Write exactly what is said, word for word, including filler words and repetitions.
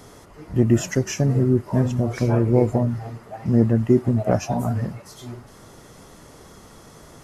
The destruction he witnessed after World War One made a deep impression on him.